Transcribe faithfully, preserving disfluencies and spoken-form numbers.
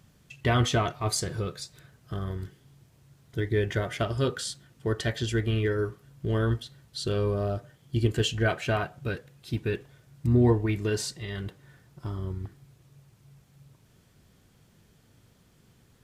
downshot offset hooks. Um, they're good drop shot hooks for Texas rigging your worms, so uh, you can fish a drop shot but keep it more weedless and um,